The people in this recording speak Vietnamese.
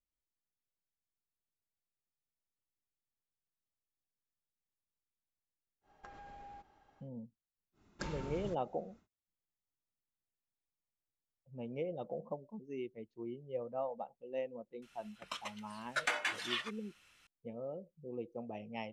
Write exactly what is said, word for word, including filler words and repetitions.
Ừm, mình nghĩ là cũng mình nghĩ là cũng không có gì phải chú ý nhiều đâu, bạn cứ lên một tinh thần thật thoải mái để đi du lịch. Nhớ du lịch trong bảy ngày